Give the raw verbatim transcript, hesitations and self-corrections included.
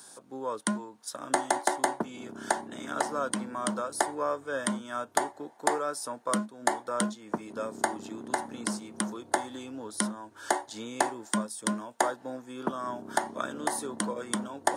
Tabu aos poucos a mente subiu, nem as lágrimas da sua velhinha tocou o coração pra tu mudar de vida. Fugiu dos princípios, foi pela emoção. Dinheiro fácil não faz bom vilão. Vai no seu corre, não